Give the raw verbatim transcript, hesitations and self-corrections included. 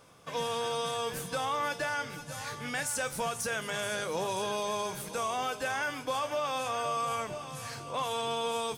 افتادم مثل فاطمه افتادم بابا.